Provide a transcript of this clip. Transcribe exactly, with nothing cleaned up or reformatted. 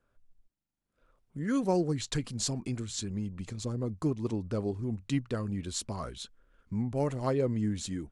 You've always taken some interest in me because I'm a good little devil whom deep down you despise. But I amuse you.